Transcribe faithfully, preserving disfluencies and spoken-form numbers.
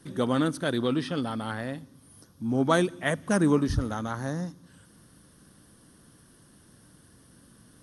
governance का revolution लाना है, मोबाइल ऐप का रिवॉल्यूशन लाना है,